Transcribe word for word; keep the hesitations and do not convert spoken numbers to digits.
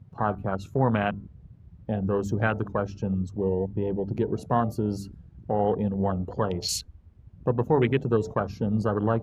podcast format, and those who had the questions will be able to get responses all in one place. But before we get to those questions, I would like